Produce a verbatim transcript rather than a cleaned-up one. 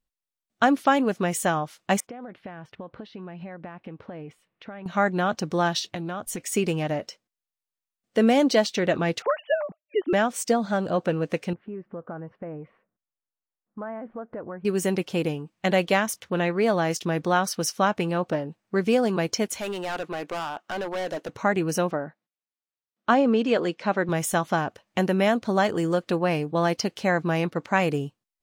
I'm fine with myself, I stammered fast while pushing my hair back in place, trying hard not to blush and not succeeding at it. The man gestured at my torso, his mouth still hung open with the confused look on his face. My eyes looked at where he was indicating, and I gasped when I realized my blouse was flapping open, revealing my tits hanging out of my bra, unaware that the party was over. I immediately covered myself up, and the man politely looked away while I took care of my impropriety.